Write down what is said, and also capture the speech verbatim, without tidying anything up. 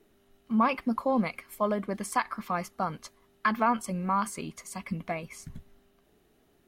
Mike McCormick followed with a sacrifice bunt, advancing Marcy to second base.